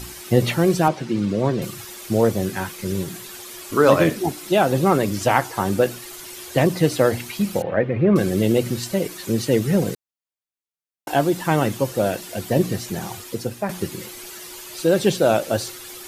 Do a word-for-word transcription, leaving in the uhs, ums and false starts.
And it turns out to be morning more than afternoon. Really? Like, yeah, there's not an exact time, but dentists are people, right? They're human and they make mistakes. And you say, really? Every time I book a, a dentist now, it's affected me. So that's just a, a